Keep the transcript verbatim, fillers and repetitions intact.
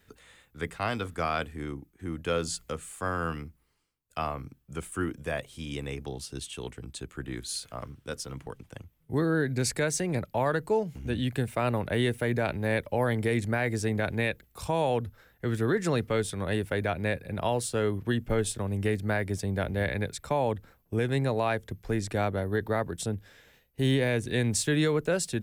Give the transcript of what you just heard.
the kind of God who who does affirm um, the fruit that he enables his children to produce. Um, that's an important thing. We're discussing an article mm-hmm. that you can find on A F A dot net or engage magazine dot net called, it was originally posted on A F A dot net and also reposted on engage magazine dot net, and it's called Living a Life to Please God by Rick Robertson. He is in studio with us to